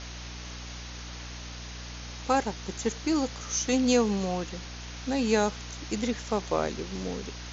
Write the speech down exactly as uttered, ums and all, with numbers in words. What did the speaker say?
пара потерпела крушение в море на яхте и дрейфовали в море